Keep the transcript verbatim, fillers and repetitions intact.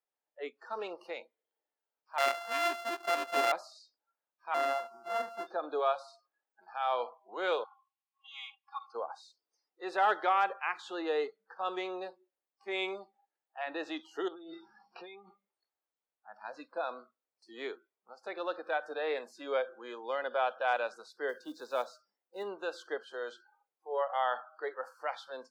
a coming king. How he will come to us, how he will come to us, and how will he come to us. Is our God actually a coming king? And is he truly king? And has he come to you? Let's take a look at that today and see what we learn about that as the Spirit teaches us in the Scriptures for our great refreshment